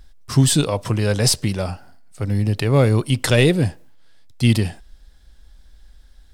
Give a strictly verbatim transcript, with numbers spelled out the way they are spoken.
pudset og poleret lastbiler for nylig. Det var jo i Greve, Ditte.